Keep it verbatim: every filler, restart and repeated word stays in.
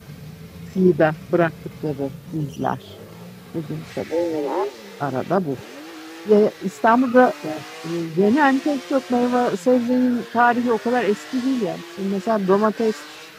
Fiilden bıraktıkları izler. Dediğim kadarıyla arada bu. Ve İstanbul'da e, yeni hani pek çok meyve sebzenin tarihi o kadar eski değil yani. Şimdi mesela domates